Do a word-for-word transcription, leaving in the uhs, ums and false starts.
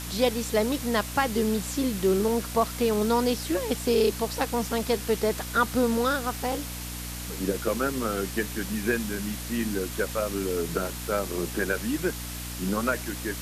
djihad islamique n'a pas de missiles de longue portée. On en est sûr et c'est pour ça qu'on s'inquiète peut-être un peu moins, Raphaël? Il a quand même quelques dizaines de missiles capables d'atteindre Tel Aviv. Il n'en a que quelques